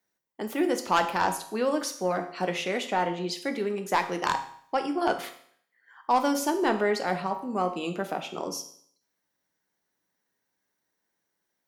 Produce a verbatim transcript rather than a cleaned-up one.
And through this podcast, we will explore how to share strategies for doing exactly that, what you love. Although some members are health and well-being professionals,